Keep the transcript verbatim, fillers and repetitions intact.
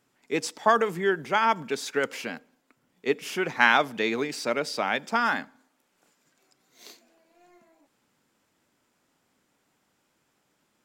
It's part of your job description. It should have daily set-aside time.